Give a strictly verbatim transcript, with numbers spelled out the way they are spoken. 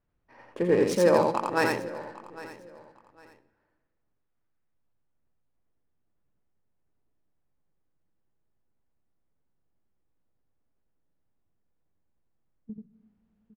就是逍遥法外。